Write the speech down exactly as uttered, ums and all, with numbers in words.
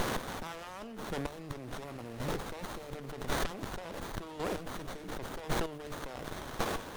Aran remained in Germany, associated with the Frankfurt School Institute for Social Research.